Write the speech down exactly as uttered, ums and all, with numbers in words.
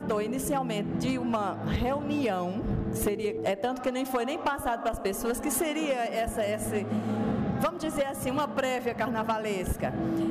inicialmente de uma reunião, seria, é tanto que nem foi nem passado para as pessoas, que seria essa, essa, vamos dizer assim, uma prévia carnavalesca.